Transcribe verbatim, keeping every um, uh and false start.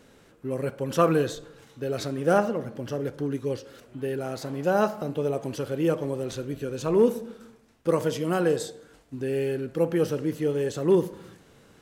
Los responsables de la sanidad, los responsables públicos de la sanidad, tanto de la Consejería como del Servicio de Salud, profesionales del propio Servicio de Salud